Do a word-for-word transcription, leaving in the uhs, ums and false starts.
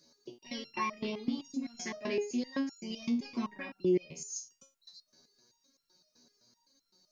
El arrianismo desapareció en Occidente con rapidez.